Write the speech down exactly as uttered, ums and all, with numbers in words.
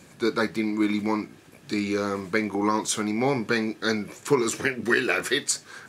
that they didn't really want the um, Bengal Lancer anymore, and, ben and Fuller's went, we'll have it,